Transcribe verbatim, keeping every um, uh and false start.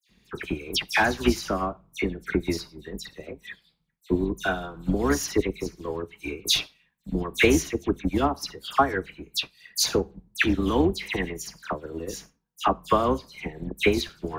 pH. As we saw in the previous unit today, uh, more acidic is lower pH, more basic would be the opposite, higher pH. So below ten is colorless, above ten, the base form